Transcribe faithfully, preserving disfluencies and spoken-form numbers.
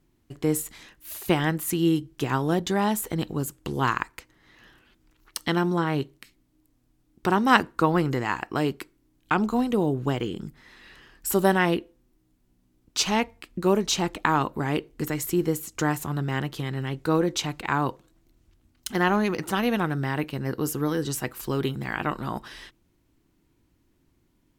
this fancy gala dress and it was black. And I'm like, but I'm not going to that. Like, I'm going to a wedding. So then I check, go to check out, right? Because I see this dress on a mannequin and I go to check out and I don't even, it's not even on a mannequin. It was really just like floating there. I don't know.